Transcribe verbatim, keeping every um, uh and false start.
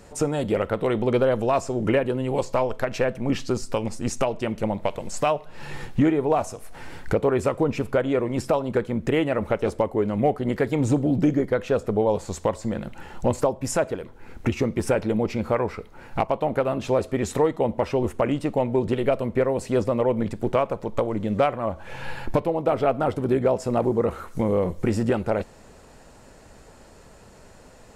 Ценегера, который благодаря Власову, глядя на него, стал качать мышцы и стал тем, кем он потом стал. Юрий Власов, который, закончив карьеру, не стал никаким тренером, хотя спокойно мог, и никаким забулдыгой, как часто бывало со спортсменами. Он стал писателем, причем писателем очень хорошим. А потом, когда началась перестройка, он пошел и в политику, он был делегатом первого съезда народных депутатов, вот того легендарного. Потом он даже однажды выдвигался на выборах президента России.